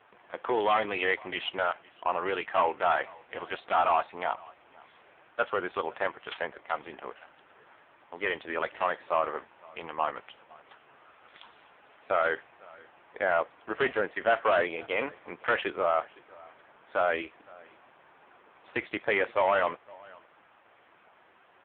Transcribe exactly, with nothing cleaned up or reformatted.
a cool only air conditioner on a really cold day, it'll just start icing up. That's where this little temperature sensor comes into it. We'll get into the electronic side of it in a moment. So, our refrigerant's evaporating again, and pressures are, say, sixty P S I on